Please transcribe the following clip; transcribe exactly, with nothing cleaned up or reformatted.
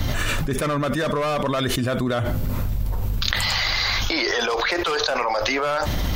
de esta normativa aprobada por la legislatura? Y el objeto de esta normativa